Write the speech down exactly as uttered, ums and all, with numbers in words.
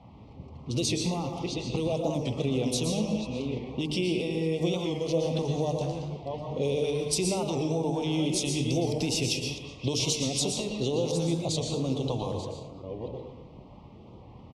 з десятьма приватними підприємцями, які виявили бажання торгувати. Ціна договору варіюється від двох тисяч до шістнадцяти, залежно від асортименту товару.